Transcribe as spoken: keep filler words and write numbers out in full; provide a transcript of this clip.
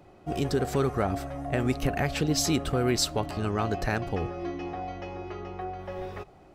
into the photograph, and we can actually see tourists walking around the temple.